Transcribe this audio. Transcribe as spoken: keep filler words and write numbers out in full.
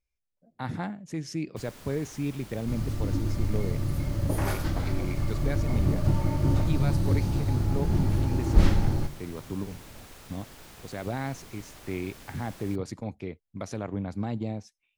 Ajá, sí, sí, o sea, puedes ir literalmente, por así decirlo, de, de, de, de hospedas en Mérida y vas, por ejemplo, un fin de semana, te digo, a Tulum, ¿no? O sea, vas, este, ajá, te digo, así como que vas a las ruinas mayas,